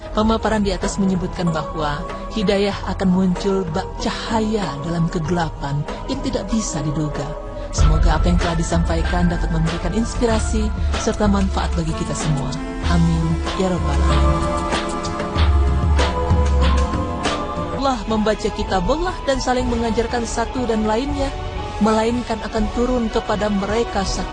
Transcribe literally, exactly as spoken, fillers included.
Pemaparan di atas menyebutkan bahwa hidayah akan muncul bak cahaya dalam kegelapan yang tidak bisa diduga. Semoga apa yang telah disampaikan dapat memberikan inspirasi serta manfaat bagi kita semua. Amin ya rabbal alamin. Allah membaca kitabullah dan saling mengajarkan satu dan lainnya, melainkan akan turun kepada mereka satu